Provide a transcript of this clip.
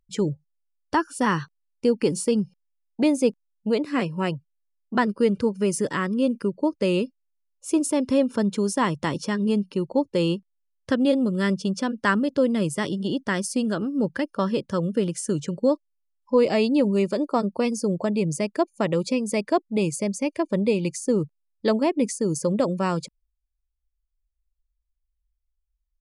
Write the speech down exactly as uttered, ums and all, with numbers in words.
Chủ. Tác giả Tiêu Kiện Sinh. Biên dịch Nguyễn Hải Hoành. Bản quyền thuộc về dự án nghiên cứu quốc tế. Xin xem thêm phần chú giải tại trang nghiên cứu quốc tế. Thập niên một nghìn chín trăm tám mươi tôi nảy ra ý nghĩ tái suy ngẫm một cách có hệ thống về lịch sử Trung Quốc. Hồi ấy nhiều người vẫn còn quen dùng quan điểm giai cấp và đấu tranh giai cấp để xem xét các vấn đề lịch sử, lồng ghép lịch sử sống động vào